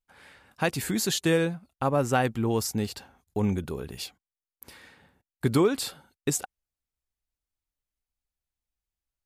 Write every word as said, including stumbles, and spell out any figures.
Halt die Füße still, aber sei bloß nicht ungeduldig. Geduld ist